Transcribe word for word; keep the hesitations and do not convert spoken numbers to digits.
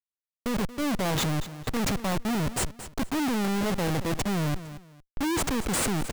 version, twenty-five minutes, depending on the available time. Please take a seat